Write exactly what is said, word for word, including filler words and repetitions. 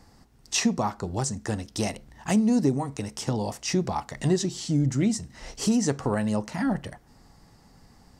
Chewbacca wasn't going to get it. I knew they weren't going to kill off Chewbacca, and there's a huge reason. He's a perennial character.